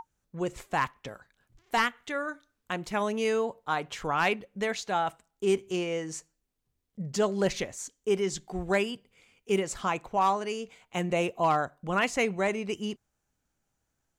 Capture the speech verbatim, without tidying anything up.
with Factor. Factor, I'm telling you, I tried their stuff. It is delicious. It is great. It is high quality. And they are, when I say ready to eat,